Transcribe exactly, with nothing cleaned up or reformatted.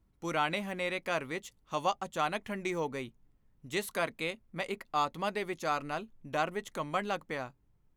ਪੁਰਾਣੇ ਹਨੇਰੇ ਘਰ ਵਿੱਚ ਹਵਾ ਅਚਾਨਕ ਠੰਡੀ ਹੋ ਗਈ, ਜਿਸ ਕਰਕੇ ਮੈਂ ਇੱਕ ਆਤਮਾ ਦੇ ਵਿਚਾਰ ਨਾਲ ਡਰ ਵਿੱਚ ਕੰਬਣ ਲੱਗ ਪਿਆ।